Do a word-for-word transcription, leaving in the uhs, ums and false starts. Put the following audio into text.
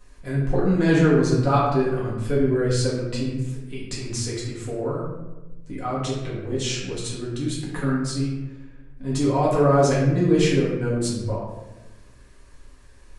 An important measure was adopted on February seventeenth, eighteen sixty-four, the object of which was to reduce the currency and to authorize a new issue of notes in bulk.